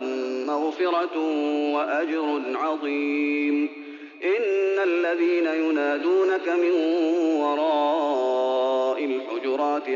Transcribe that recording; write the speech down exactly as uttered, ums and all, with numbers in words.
مغفرة وأجر عظيم إن الذين ينادونك من وراء الحجرات